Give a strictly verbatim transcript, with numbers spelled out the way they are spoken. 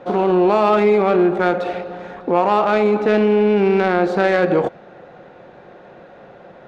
نصر الله والفتح ورأيت الناس يدخلون